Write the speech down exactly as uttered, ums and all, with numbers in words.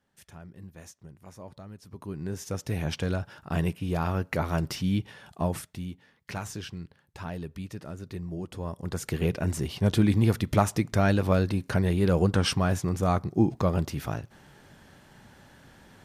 Lifetime Investment, was auch damit zu begründen ist, dass der Hersteller einige Jahre Garantie auf die klassischen Teile bietet, also den Motor und das Gerät an sich. Natürlich nicht auf die Plastikteile, weil die kann ja jeder runterschmeißen und sagen, oh, Garantiefall.